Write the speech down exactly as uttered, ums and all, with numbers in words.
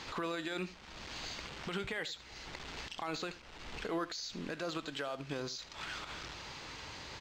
really good. But who cares? Honestly, it works. It does what the job is.